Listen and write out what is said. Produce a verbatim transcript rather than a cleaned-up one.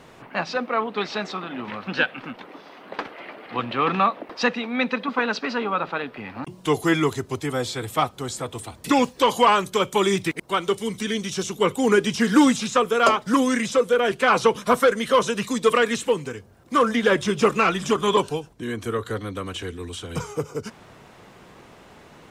Ha sempre avuto il senso dell'umor. Già. Buongiorno. Senti, mentre tu fai la spesa io vado a fare il pieno. Tutto quello che poteva essere fatto è stato fatto. Tutto quanto è politica. Quando punti l'indice su qualcuno e dici lui ci salverà, lui risolverà il caso, affermi cose di cui dovrai rispondere. Non li leggi i giornali il giorno dopo? Diventerò carne da macello, lo sai.